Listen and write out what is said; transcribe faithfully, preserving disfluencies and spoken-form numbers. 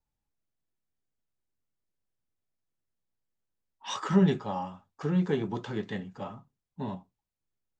아, 그러니까. 그러니까 이게 못하겠다니까. 어.